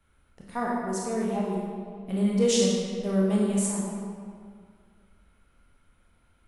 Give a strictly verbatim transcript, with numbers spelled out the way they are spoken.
The cart was very heavy, and in addition, there were many ascents.